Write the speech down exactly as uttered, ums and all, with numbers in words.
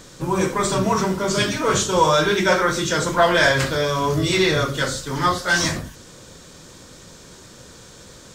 Мы просто можем констатировать, что люди, которые сейчас управляют в мире, в частности у нас в стране,